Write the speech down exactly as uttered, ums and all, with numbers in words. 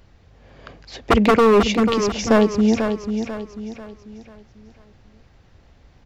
Супергерои щенки спасают мир.